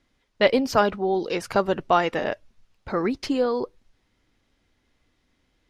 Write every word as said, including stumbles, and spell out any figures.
The inside wall is covered by the parietal